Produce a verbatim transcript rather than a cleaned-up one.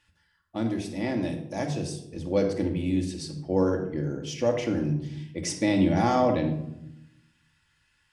Understand that that just is what's going to be used to support your structure and expand you out. And